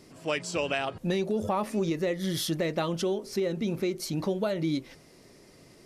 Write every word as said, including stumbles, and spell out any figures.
Flight sold out. 美国华府也在日时代当中，虽然并非晴空万里。